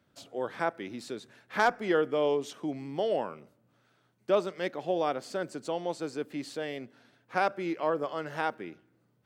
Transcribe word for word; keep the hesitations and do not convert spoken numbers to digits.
or happy. He says, happy are those who mourn. Doesn't make a whole lot of sense. It's almost as if he's saying, happy are the unhappy.